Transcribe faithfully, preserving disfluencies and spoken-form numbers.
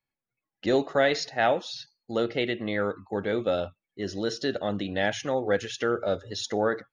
Gilchrist House, located near Gordova, is listed on the National Register of Historic